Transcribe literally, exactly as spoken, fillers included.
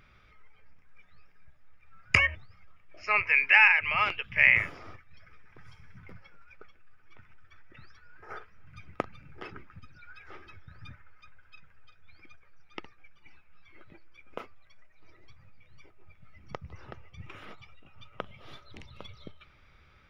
Something dyed my underpants.